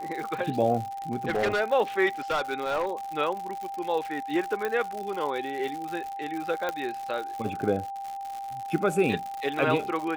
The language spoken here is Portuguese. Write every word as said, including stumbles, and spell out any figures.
Eu muito gosto. Bom, muito é bom. É porque não é mal feito, sabe? Não é um, não é um brucutu mal feito. E ele também não é burro, não. Ele, ele, usa, ele usa a cabeça, sabe? Pode crer. Tipo assim... Ele, ele não é gente... um troglodita.